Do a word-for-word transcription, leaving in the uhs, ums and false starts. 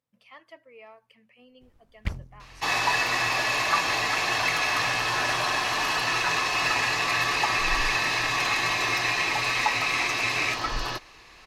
in Cantabria campaigning against the Basques.